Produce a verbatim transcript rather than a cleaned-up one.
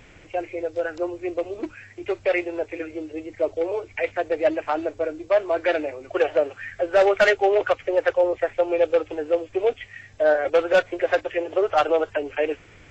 ሲያልፍ የነበረ ዘሙዚን በሙሉ ኢትዮጵያሪና ቴሌቪዥን ድርጅት ጋር ቆሞ አይሳደብ ያለፈ አልነበረም ቢባል ማጋነን አይሆንም እኮ ያዛሉ እዛ ቦታ ላይ ቆሞ ከፍተኛ ተቃውሞ ሲያሰሙ የነበሩት እነዛ ሙስሊሞች በብዛት ሲንቀሳቀሱ የነበሩት አርባ በታኝ ኃይል